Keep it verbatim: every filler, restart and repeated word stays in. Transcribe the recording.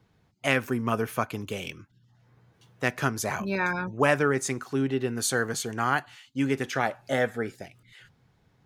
every motherfucking game that comes out. Yeah. Whether it's included in the service or not, you get to try everything.